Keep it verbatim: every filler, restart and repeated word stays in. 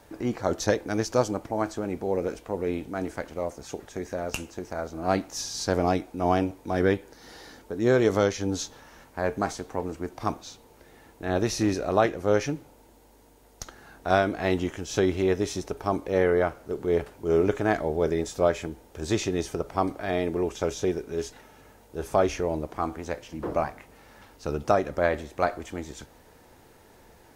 Ecotec, now this doesn't apply to any boiler that's probably manufactured after sort of two thousand, two thousand eight, seven, eight, nine maybe, but the earlier versions had massive problems with pumps. Now this is a later version, um, and you can see here this is the pump area that we're, we're looking at, or where the installation position is for the pump, and we'll also see that there's the fascia on the pump is actually black. So the data badge is black, which means it's a